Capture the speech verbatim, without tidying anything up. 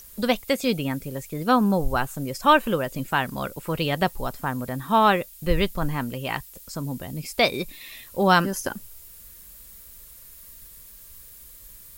Då väcktes ju idén till att skriva om Moa som just har förlorat sin farmor och få reda på att farmodern har burit på en hemlighet som hon börjar nysta i. Och, just det.